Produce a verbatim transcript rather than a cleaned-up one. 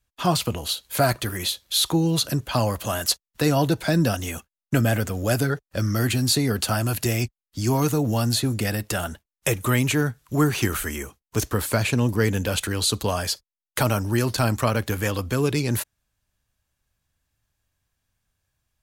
Hospitals, factories, schools, and power plants, they all depend on you. No matter the weather, emergency, or time of day, you're the ones who get it done. At Grainger, we're here for you with professional-grade industrial supplies. Count on real-time product availability and